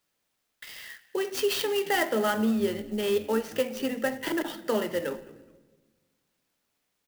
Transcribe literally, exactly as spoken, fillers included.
Wyt ti eisiau mi feddwl am un neu oes gen ti rhywbeth penodol iddyn nhw?